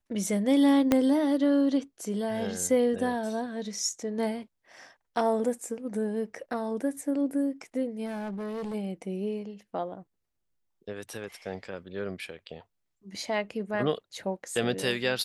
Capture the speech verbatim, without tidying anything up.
Bize neler neler öğrettiler He, evet. sevdalar üstüne. Aldatıldık, aldatıldık, dünya böyle değil falan. Evet evet kanka biliyorum bu şarkıyı. Bu şarkıyı ben Bunu çok Demet Evger seviyorum.